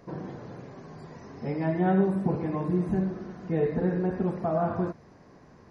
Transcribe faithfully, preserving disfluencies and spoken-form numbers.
Engañados porque nos dicen que de tres metros para abajo es